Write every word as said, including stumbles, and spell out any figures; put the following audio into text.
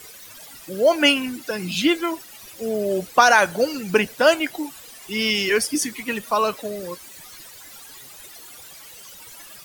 o Homem Intangível, o Paragon britânico, e eu esqueci o que, que ele fala com...